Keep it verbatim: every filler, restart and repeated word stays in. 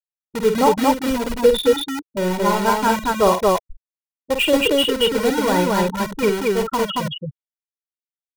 He did not make the conversation or allow her to stop. The truth is she did anyway, I do, you're conscious.